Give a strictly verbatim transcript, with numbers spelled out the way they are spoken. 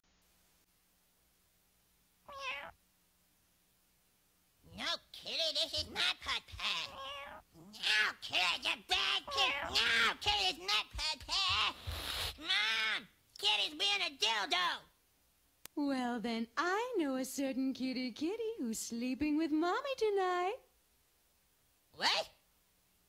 No, Kitty, this is not Putt Pat. No, Kitty's a bad kid. No, Kitty's not Putt Pat. Mom, Kitty's being a dildo. Well, then I know a certain kitty kitty who's sleeping with Mommy tonight. What?